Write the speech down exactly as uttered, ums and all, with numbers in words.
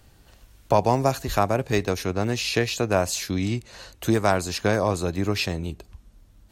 بابام وقتی خبر پیدا شدن شش تا دستشویی توی ورزشگاه آزادی رو شنید